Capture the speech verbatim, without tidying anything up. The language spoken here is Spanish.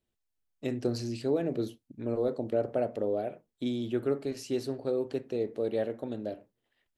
Entonces dije, bueno, pues me lo voy a comprar para probar y yo creo que sí es un juego que te podría recomendar.